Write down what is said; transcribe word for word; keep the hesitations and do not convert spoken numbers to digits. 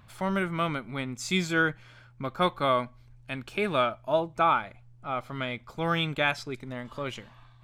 formative moment when Caesar, Makoko, and Kayla all die uh, from a chlorine gas leak in their enclosure.